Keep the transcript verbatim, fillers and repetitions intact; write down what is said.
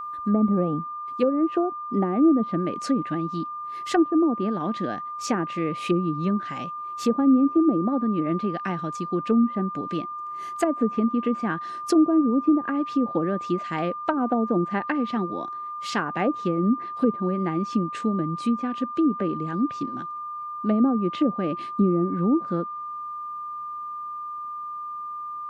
Mentoring。 有人说，男人的审美最专一，上至耄耋老者，下至学语婴孩，喜欢年轻美貌的女人，这个爱好几乎终身不变。在此前提之下，纵观如今的 I P 火热题材，霸道总裁爱上我、傻白甜会成为男性出门居家之必备良品吗？美貌与智慧，女人如何